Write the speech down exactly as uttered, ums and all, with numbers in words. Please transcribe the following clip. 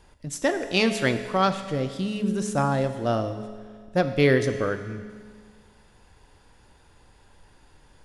Instead of answering, Crossjay heaves the sigh of love that bears a burden.